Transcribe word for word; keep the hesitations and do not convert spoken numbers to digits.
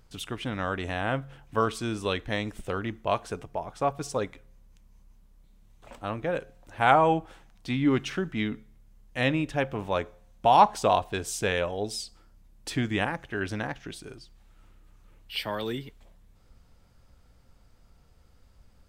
subscription and already have versus like paying thirty bucks at the box office. Like, I don't get it. How do you attribute any type of like box office sales to the actors and actresses? Charlie,